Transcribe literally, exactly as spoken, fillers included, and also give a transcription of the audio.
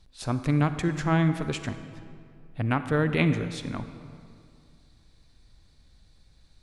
Something not too trying for the strength, and not very dangerous, you know.